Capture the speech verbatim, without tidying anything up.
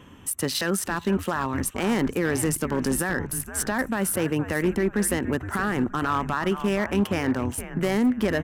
To show-stopping flowers and irresistible desserts, start by saving thirty-three percent with Prime on all body care and candles. Then get a